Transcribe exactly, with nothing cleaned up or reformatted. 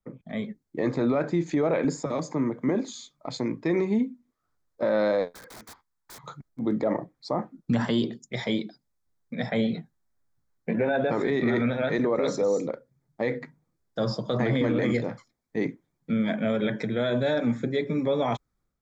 ايوه. يعني انت دلوقتي في ورق لسه اصلا مكملش عشان تنهي آه بالجامعه، صح؟ دي حقيقة دي حقيقة دي حقيقة. الجامعة ده طب في ايه ايه ايه في الورق ده، بروسس ولا هيك توثيقات. ما هي هيكمل هي امتى؟ هيك. ما أنا أقول لك الورق ده المفروض يكمل برضه